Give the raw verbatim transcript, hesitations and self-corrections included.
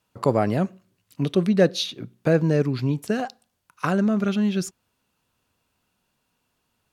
pakowania, no to widać pewne różnice, ale mam wrażenie, że